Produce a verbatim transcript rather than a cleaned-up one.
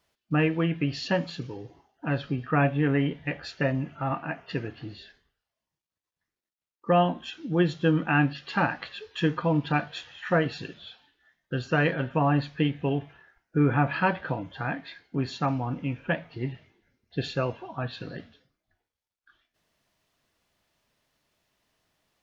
May we be sensible as we gradually extend our activities. Grant wisdom and tact to contact tracers as they advise people who have had contact with someone infected to self-isolate.